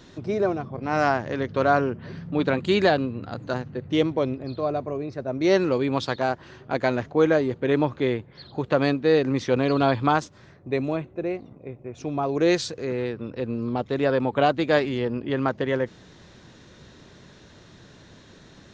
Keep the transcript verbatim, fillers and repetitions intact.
Tranquila, una jornada electoral muy tranquila, hasta este tiempo en, en toda la provincia también, lo vimos acá, acá en la escuela y esperemos que justamente el misionero una vez más demuestre este, su madurez eh, en, en materia democrática y en, y en materia electoral.